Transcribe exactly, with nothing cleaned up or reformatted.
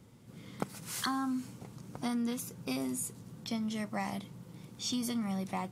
Um, and this is Gingerbread. She's in really bad